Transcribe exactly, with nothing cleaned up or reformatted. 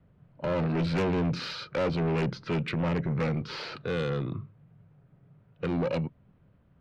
um, resilience as it relates to traumatic events and and